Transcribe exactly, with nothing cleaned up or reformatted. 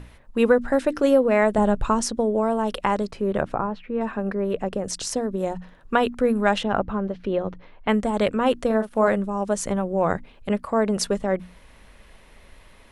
We were perfectly aware that a possible warlike attitude of Austria-Hungary against Serbia might bring Russia upon the field, and that it might therefore involve us in a war, in accordance with our